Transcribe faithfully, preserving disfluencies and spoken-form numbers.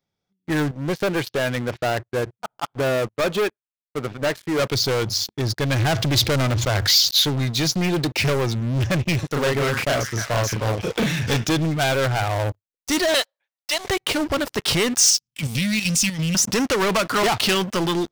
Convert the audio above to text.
you're misunderstanding the fact that the budget for the next few episodes is going to have to be spent on effects. So we just needed to kill as many of the regular cast as possible. It didn't matter how. Did uh, didn't they kill one of the kids? Very insidious. Didn't the robot girl yeah. kill the little